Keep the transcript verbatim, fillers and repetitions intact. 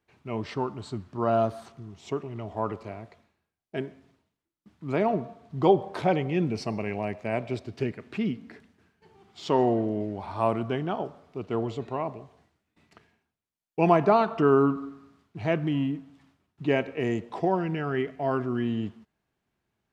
no shortness of breath, certainly no heart attack. And they don't go cutting into somebody like that just to take a peek. So how did they know that there was a problem? Well, my doctor had me get a coronary artery